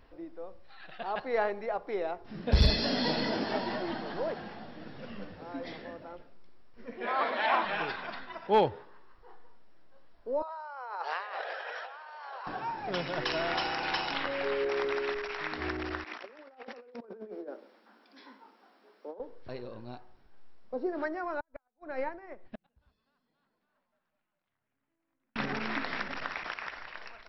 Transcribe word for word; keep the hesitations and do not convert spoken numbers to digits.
Dito. Api ha, hindi api ha. Uy! Ay, nakotam. Oh! Wow! Oh? Ay, oo nga. Kasi naman niya, mga gago na yan eh.